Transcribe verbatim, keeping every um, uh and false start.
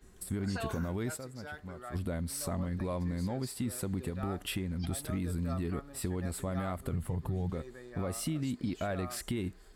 Сверните канавы, значит, мы обсуждаем самые главные новости и события блокчейн-индустрии за неделю. Сегодня с вами авторы форклога Василий и Алекс Кей.